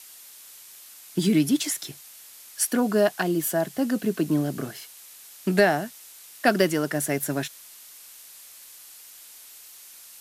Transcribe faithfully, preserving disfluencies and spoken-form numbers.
Юридически? Строгая Алиса Ортега приподняла бровь. Да, когда дело касается вашей...